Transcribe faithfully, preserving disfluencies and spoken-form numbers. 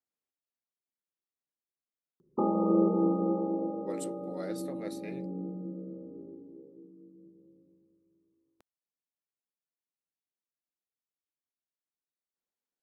Por supuesto que sí.